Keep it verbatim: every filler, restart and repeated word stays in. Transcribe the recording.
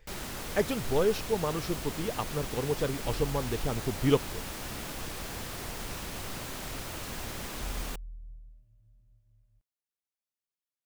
একজন বয়স্ক মানুষের প্রতি আপনার কর্মচারীর অসম্মান দেখে আমি খুব বিরক্ত।